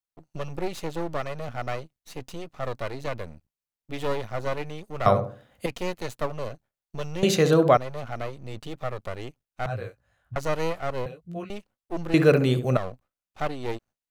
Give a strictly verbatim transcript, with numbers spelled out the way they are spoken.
मोनब्रै सेजौ बानायनो हानाय सेथि भारतारि जादों। विजय हाजारेनि उनाव एखे टेस्टआवनो मोननै सेजौ बानायनो हानाय नैथि भारतारि आरो हाजारे आरो पली उमरिगरनि उनाव फारियै